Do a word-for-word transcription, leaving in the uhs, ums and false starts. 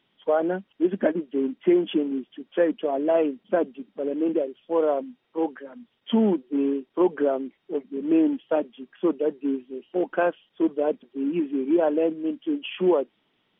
Botswana. Basically, the intention is to try to align S A D C Parliamentary Forum programs to the programs of the main S A D C so that there is a focus, so that there is a realignment to ensure